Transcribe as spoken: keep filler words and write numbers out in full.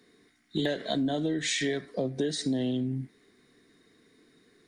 Yet another ship of this name.